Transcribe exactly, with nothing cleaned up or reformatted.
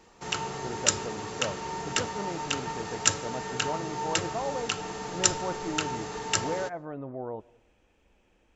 for this episode of the show. It just remains for me to say thank you so much for joining me for it. As always, may the force be with you wherever in the world